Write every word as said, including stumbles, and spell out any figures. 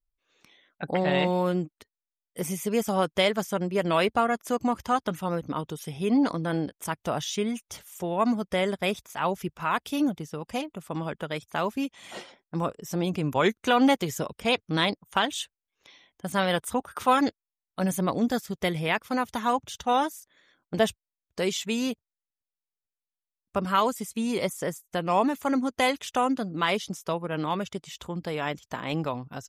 Okay. Und es ist wie so ein Hotel, was so ein, wie ein Neubau dazu gemacht hat. Dann fahren wir mit dem Auto so hin und dann zeigt da ein Schild vorm Hotel rechts auf wie Parking. Und ich so, okay, da fahren wir halt da rechts auf. Dann sind wir irgendwie im Wald gelandet. Ich so, okay, nein, falsch. Dann sind wir wieder zurückgefahren und dann sind wir unter das Hotel hergefahren auf der Hauptstraße. Und da, da ist wie, beim Haus ist wie es, es der Name von dem Hotel gestanden und meistens da, wo der Name steht, ist drunter ja eigentlich der Eingang. Also